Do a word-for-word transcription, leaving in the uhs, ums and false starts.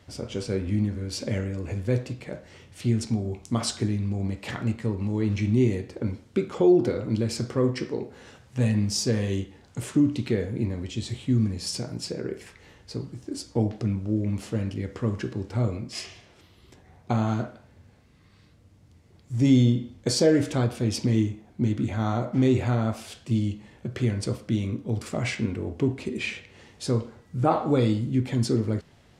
such as a Universe Ariel Helvetica, feels more masculine, more mechanical, more engineered, and a bit colder and less approachable than, say, a Frutiger, you know, which is a humanist sans serif. So with this open, warm, friendly, approachable tones. Uh, the a serif typeface may maybe ha may have the appearance of being old-fashioned or bookish. So that way you can sort of like